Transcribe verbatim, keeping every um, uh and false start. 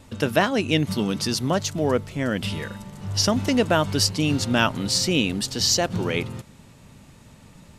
But the valley influence is much more apparent here. Something about the Steens Mountains seems to separate